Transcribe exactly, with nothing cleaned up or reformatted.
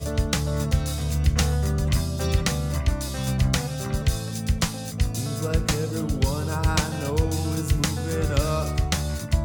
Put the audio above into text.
Seems like everyone I know is moving up.